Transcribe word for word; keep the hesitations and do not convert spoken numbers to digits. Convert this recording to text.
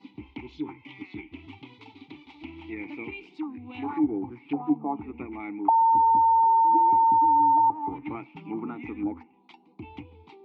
We'll see. We'll see. Yeah, so we'll see though. Just, just be cautious of that line move. But moving on to the next.